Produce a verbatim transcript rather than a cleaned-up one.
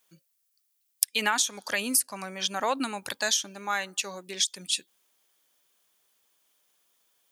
і нашому українському, і міжнародному, про те, що немає нічого більш тимчасового